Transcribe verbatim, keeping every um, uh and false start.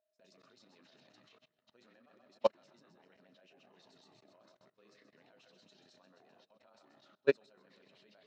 That is increasingly implemented. Please remember, this podcast is not a recommendation or business advice. Please encourage to listen to the disclaimer in our podcast. Please also remember to feedback.